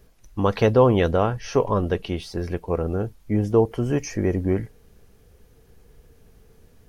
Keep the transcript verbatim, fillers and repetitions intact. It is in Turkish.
Makedonya'da şu andaki işsizlik oranı yüzde otuz üç virgül